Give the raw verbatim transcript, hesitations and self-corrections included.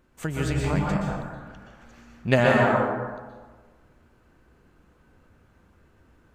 for using Hightower. Now,